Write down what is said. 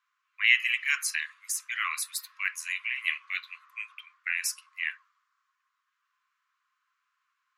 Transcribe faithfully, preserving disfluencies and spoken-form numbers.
Моя делегация не собиралась выступать с заявлением по этому пункту повестки дня.